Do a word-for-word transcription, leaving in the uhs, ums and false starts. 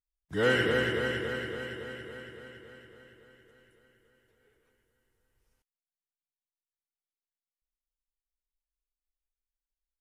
Gay, gay, gay, gay, gay.